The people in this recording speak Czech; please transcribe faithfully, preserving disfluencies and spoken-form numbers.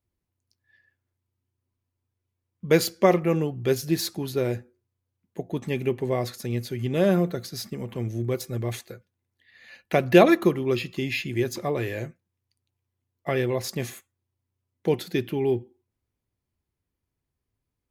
Bez pardonu, bez diskuze. Pokud někdo po vás chce něco jiného, tak se s ním o tom vůbec nebavte. Ta daleko důležitější věc ale je, a je vlastně v podtitulu